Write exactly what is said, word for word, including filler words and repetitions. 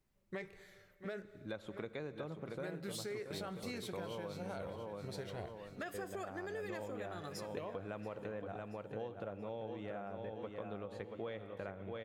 Men, men men du säger, samtidigt så kanske det är så här. Man säger så här. Men för fråga, nej men nu vill jag fråga en annan sak. Después la muerte de la muerte otra novia, después cuando lo secuestran.